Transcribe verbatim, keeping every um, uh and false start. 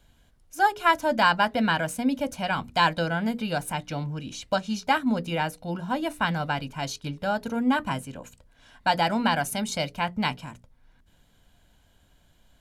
زاک حتی دعوت به مراسمی که ترامپ در دوران ریاست جمهوریش با هجده مدیر از غول‌های فناوری تشکیل داد رو نپذیرفت و در اون مراسم شرکت نکرد.